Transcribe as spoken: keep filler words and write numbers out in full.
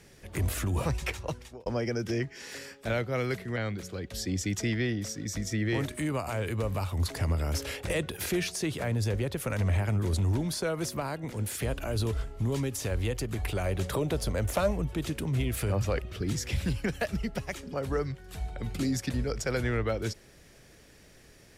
im Flur. Oh my God, what am I gonna do? And I'm kind of looking around, it's like C C T V, C C T V. Und überall Überwachungskameras. Ed fischt sich eine Serviette von einem herrenlosen Roomservice-Wagen und fährt also nur mit Serviette bekleidet runter zum Empfang und bittet um Hilfe. I was like, please, can you let me back in my room? And please, can you not tell anyone about this?